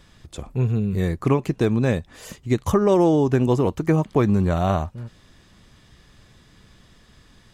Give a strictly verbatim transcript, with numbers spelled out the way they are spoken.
그렇죠. 예, 그렇기 때문에 이게 컬러로 된 것을 어떻게 확보했느냐. 음.